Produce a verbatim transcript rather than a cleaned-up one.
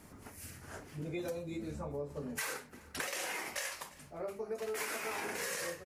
Binigay lang yung details ng Boston eh. Parang pag napanood ka